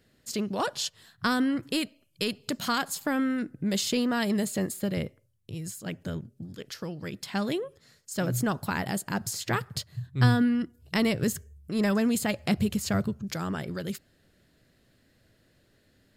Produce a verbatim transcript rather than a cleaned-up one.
watch. Um, it it departs from Mishima in the sense that it is like the literal retelling, so it's not quite as abstract. Mm. Um, and it was, you know, when we say epic historical drama, it really